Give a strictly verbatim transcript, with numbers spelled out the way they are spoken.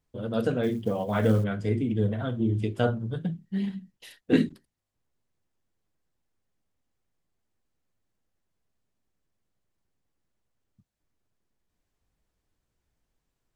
Nói thật là kiểu ở ngoài đời làm thế thì lừa đảo nhiều thiệt thân.